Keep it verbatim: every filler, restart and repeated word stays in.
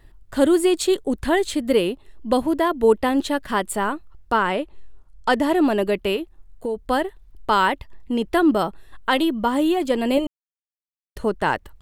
खरुजेची उथळ छिद्रे बहुधा बोटांच्या खाचा, पाय, अधर मनगटे, कोपर, पाठ, नितंब आणि बाह्य जननेंद्रियांमध्ये होतात.